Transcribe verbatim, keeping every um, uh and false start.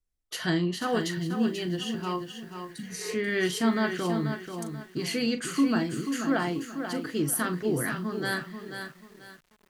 沉稍微沉一点的时候，就是像那种也是一出门一出来就可以散步，然后呢，